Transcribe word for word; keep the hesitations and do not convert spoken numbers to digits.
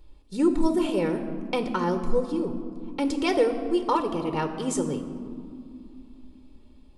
You pull the hair, and I'll pull you, and together we ought to get it out easily.